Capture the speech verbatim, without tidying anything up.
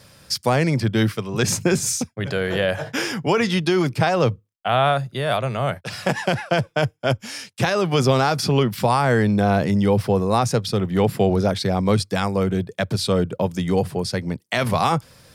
explaining to do for the listeners. We do, yeah. What did you do with Caleb? Uh, yeah, I don't know. Caleb was on absolute fire in uh, in Your four. The last episode of Your four was actually our most downloaded episode of the Your four segment ever.